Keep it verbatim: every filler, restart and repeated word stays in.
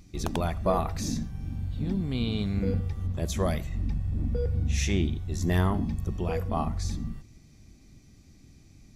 is a black box. You mean... That's right. She is now the black box.